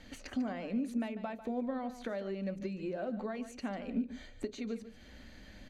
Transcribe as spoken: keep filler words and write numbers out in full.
claims made by former Australian of the Year, Grace Tame, that she was